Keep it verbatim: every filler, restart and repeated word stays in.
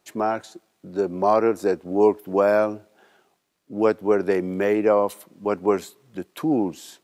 benchmarks, the models that worked well, what were they made of, what were the tools